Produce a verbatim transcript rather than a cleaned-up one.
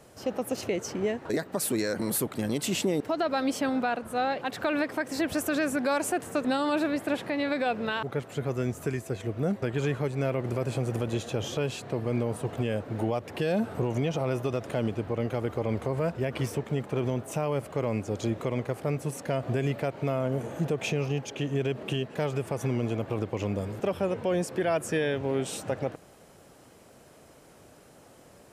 się to, co świeci, nie? Jak pasuje suknia? Nie ciśnie? Podoba mi się bardzo, aczkolwiek faktycznie przez to, że jest gorset, to no, może być troszkę niewygodna. Łukasz Przychodzeń, stylista ślubny. Tak, jeżeli chodzi na rok dwa tysiące dwudziesty trzeci, to będą suknie gładkie również, ale z dodatkami typu rękawy koronkowe, jak i suknie, które będą całe w koronce, czyli koronka francuska, delikatna, i to księżniczki, i rybki. Każdy fason będzie naprawdę pożądany. Trochę po inspirację, bo już tak naprawdę